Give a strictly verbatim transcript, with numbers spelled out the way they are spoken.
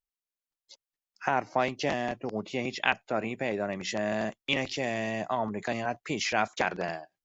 حرفایی که تو قوطی هیچ عطاری پیدا نمیشه اینه که آمریکا اینقدر پیشرفت کرده.